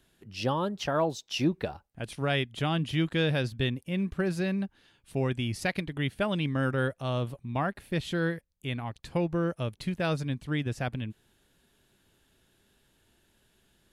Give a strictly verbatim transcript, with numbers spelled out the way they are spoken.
John Charles Giuca. That's right. John Giuca has been in prison for the second-degree felony murder of Mark Fisher in October of two thousand three. This happened in